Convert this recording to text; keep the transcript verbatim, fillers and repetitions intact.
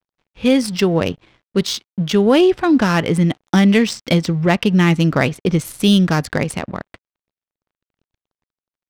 His joy, which joy from God is an under, is recognizing grace. It is seeing God's grace at work.